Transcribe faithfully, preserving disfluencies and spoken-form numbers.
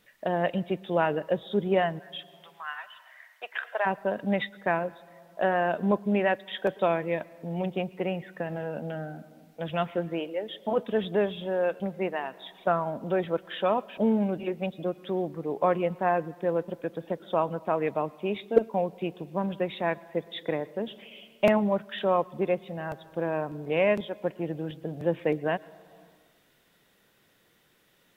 uh, intitulada Açorianos do Mar e que retrata, neste caso, uh, uma comunidade pescatória muito intrínseca na, na, nas nossas ilhas. Outras das uh, novidades são dois workshops, um no dia vinte de outubro, orientado pela terapeuta sexual Natália Bautista, com o título Vamos Deixar de Ser Discretas. É um workshop direcionado para mulheres a partir dos dezasseis anos.